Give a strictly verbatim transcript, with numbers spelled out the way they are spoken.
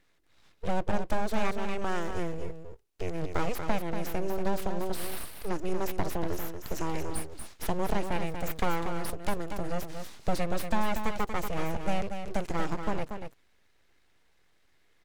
De pronto soy anónima en, en el país, pero en este mundo somos las mismas personas que sabemos. Somos referentes cada uno en su tema, entonces poseemos toda esta capacidad del, del trabajo colectivo.